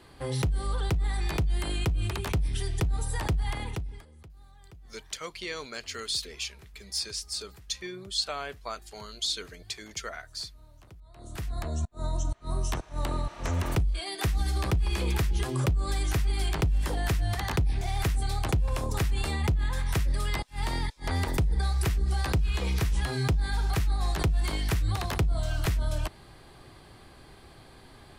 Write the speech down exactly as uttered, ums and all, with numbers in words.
The Tokyo Metro Station consists of two side platforms serving two tracks.